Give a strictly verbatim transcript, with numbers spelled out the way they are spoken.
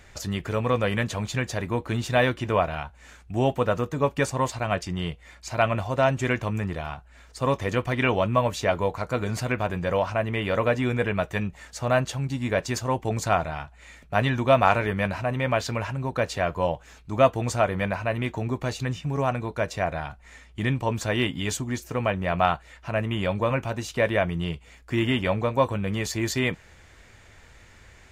하시니 그러므로 너희는 정신을 차리고 근신하여 기도하라. 무엇보다도 뜨겁게 서로 사랑할지니 사랑은 허다한 죄를 덮느니라. 서로 대접하기를 원망 없이 하고 각각 은사를 받은 대로 하나님의 여러 가지 은혜를 맡은 선한 청지기같이 서로 봉사하라. 만일 누가 말하려면 하나님의 말씀을 하는 것 같이 하고 누가 봉사하려면 하나님이 공급하시는 힘으로 하는 것 같이 하라. 이는 범사에 예수 그리스도로 말미암아 하나님이 영광을 받으시게 하려 함이니 그에게 영광과 권능이 세세에